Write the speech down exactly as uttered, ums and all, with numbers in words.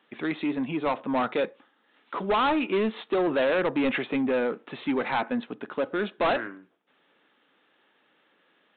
three season, he's off the market. Kawhi is still there. It'll be interesting to to see what happens with the Clippers, but mm.